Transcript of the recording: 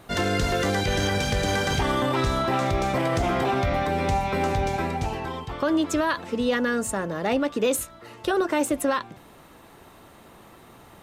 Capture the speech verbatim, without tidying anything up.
こんにちは、フリーアナウンサーの新井真希です。今日の解説は